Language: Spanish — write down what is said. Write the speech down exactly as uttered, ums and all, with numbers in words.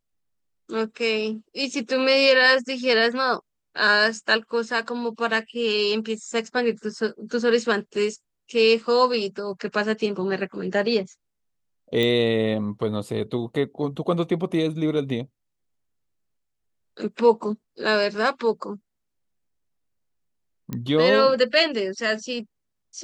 Okay. Y si tú me dieras, dijeras, no, haz tal cosa como para que empieces a expandir tus, tus horizontes, ¿qué hobby o qué pasatiempo me recomendarías? Eh, pues no sé, ¿tú, qué, cu- ¿tú cuánto tiempo tienes libre al día? Poco, la verdad, poco. Yo, Pero depende, o sea, si,